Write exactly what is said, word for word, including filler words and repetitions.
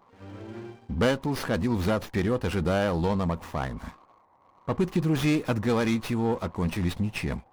Бэтлс ходил взад-вперед, ожидая Лона Макфайна. Попытки друзей отговорить его окончились ничем.